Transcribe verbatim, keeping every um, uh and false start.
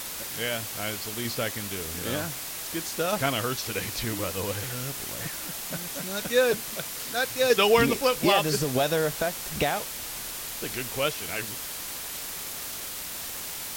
Yeah, it's the least I can do. You know? Yeah, it's good stuff. Kind of hurts today, too, by the way. Oh, boy. It's not good. Not good. Still wearing the flip-flops. Yeah, does the weather affect gout? That's a good question. I